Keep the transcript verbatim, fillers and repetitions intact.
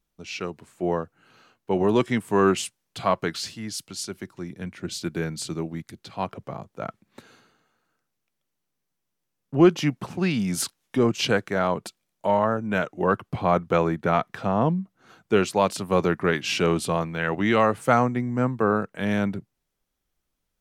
the show before, but we're looking for topics he's specifically interested in so that we could talk about that. Would you please go check out our network, podbelly dot com. There's lots of other great shows on there. We are a founding member, and